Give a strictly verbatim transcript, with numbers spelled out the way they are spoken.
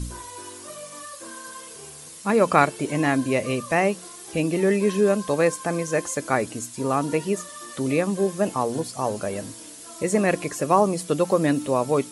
Ajokaarti enämpiä ei päi, henkilöllisyyden tovestamiseksi kaikissa tilanteissa tulien vuoden allus alkaen. Esimerkiksi valmistodokumentua voit